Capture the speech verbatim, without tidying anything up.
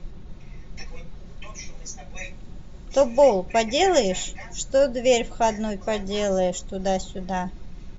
тобол поделаешь, что дверь входной поделаешь туда-сюда.